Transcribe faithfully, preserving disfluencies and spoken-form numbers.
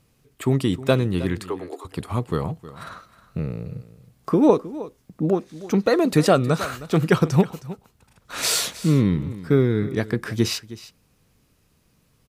좋은 게 있다는 얘기를 들어본 것 같기도 하고요. 음, 그거 뭐 좀 빼면 되지 않나? 좀 껴도. 음, 그 약간 그게 시,